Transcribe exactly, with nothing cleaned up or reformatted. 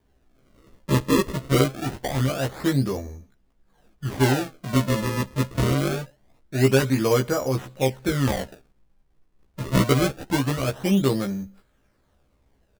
Das Etherpad ist eine Erfindung. So wie die Lilliputerne oder die Leute aus Bob Dylan. Ich habe nichts gegen Erfindungen.